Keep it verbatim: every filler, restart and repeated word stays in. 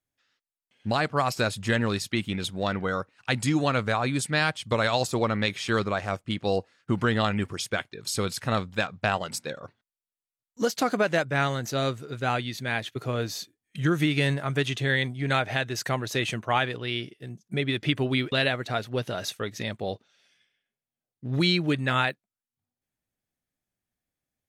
My process, generally speaking, is one where I do want a values match, but I also want to make sure that I have people who bring on a new perspective. So it's kind of that balance there. Let's talk about that balance of a values match, because you're vegan, I'm vegetarian. You and I have had this conversation privately, and maybe the people we let advertise with us, for example, we would not